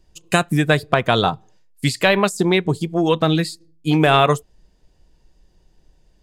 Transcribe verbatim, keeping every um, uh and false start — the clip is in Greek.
κάτι δεν τα έχει πάει καλά. Φυσικά είμαστε σε μια εποχή που όταν λες είμαι άρρωστο,